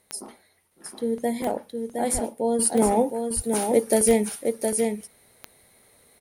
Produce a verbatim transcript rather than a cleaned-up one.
To the hell, to the I hell. suppose I no, suppose no, it doesn't, it doesn't.